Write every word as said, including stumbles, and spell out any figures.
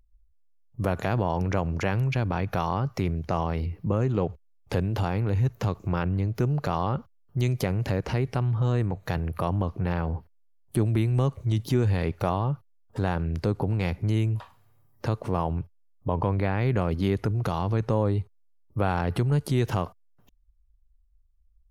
Và cả bọn rồng rắn ra bãi cỏ tìm tòi, bới lục, thỉnh thoảng lại hít thật mạnh những túm cỏ, nhưng chẳng thể thấy tăm hơi một cành cỏ mật nào. Chúng biến mất như chưa hề có, làm tôi cũng ngạc nhiên. Thất vọng, bọn con gái đòi dê túm cỏ với tôi, và chúng nó chia thật.